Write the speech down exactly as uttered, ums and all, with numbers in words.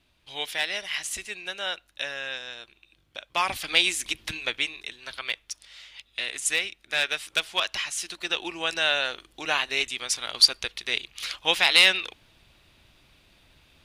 هو فعليا حسيت ان انا آه ب- بعرف اميز جدا ما بين النغمات. آه، ازاي ده ده في ده في وقت حسيته كده، اقول وانا اولى اعدادي مثلا او ستة ابتدائي. هو فعليا